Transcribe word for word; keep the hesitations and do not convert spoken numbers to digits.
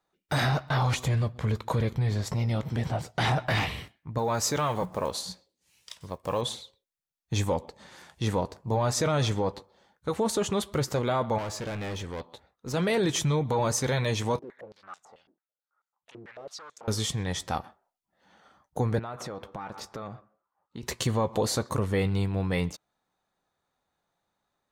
А, още едно политкоректно изяснение от Митнат. Балансиран въпрос. Въпрос. Живот. Живот. Балансиран живот. Какво всъщност представлява балансирания живот? За мен лично балансирания живот е комбинация. Комбинация от различни неща. Комбинация от партията и такива по-съкровени моменти.